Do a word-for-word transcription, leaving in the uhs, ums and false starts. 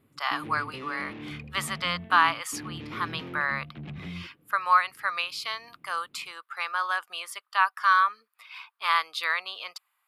uh, where we were visited by a sweet hummingbird. For more information, go to prima love music dot com and journey into